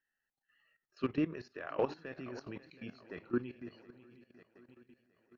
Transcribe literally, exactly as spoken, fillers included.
Zudem ist er auswärtiges Mitglied der Königl.